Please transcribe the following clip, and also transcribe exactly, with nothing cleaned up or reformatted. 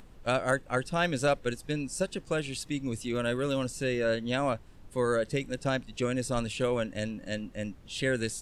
Uh, our, our time is up, but it's been such a pleasure speaking with you, and I really want to say uh, Nyawa for uh, taking the time to join us on the show and, and, and, and share this